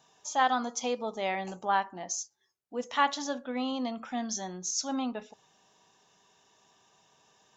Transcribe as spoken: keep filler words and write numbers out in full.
sat on the table there in the blackness, with patches of green and crimson swimming before